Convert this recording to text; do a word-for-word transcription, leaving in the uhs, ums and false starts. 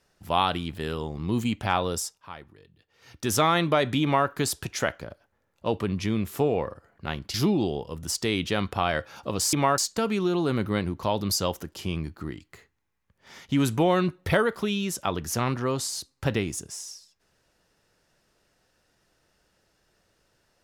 Vaudeville Movie Palace Hybrid. Designed by B. Marcus Petrecka. Opened June fourth, nineteen. Jewel of the stage empire of a smart, stubby little immigrant who called himself the King Greek. He was born Pericles Alexandros Pedasus.